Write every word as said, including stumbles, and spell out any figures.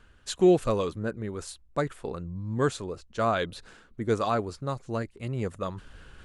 Schoolfellows met me with spiteful and merciless jibes, because I was not like any of them.